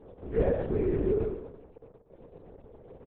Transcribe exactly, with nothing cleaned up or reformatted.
Yes, we do.